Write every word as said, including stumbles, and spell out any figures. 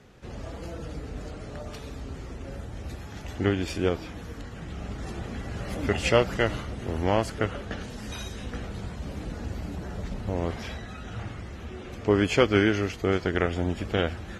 Люди сидят в перчатках, в масках. Вот. По Вичату вижу, что это граждане Китая.